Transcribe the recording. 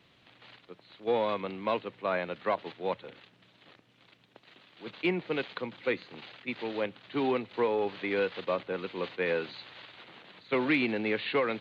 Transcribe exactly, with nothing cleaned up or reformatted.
that swarm and multiply in a drop of water. With infinite complacence, people went to and fro over the earth about their little affairs, serene in the assurance